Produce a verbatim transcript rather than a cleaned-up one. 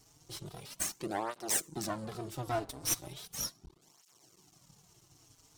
Rechts, genauer des besonderen Verwaltungsrechts.